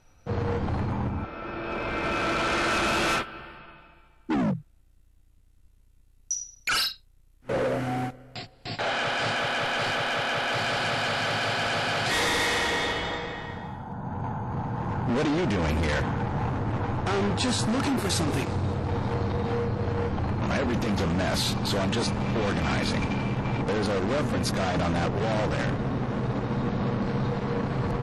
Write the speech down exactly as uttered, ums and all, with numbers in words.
What are you doing here? I'm just looking for something. Everything's a mess, so I'm just organizing. There's a reference guide on that wall there.